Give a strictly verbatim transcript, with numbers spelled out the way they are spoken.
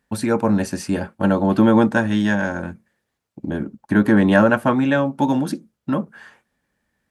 música por necesidad. Bueno, como tú me cuentas, ella me- creo que venía de una familia un poco música, ¿no?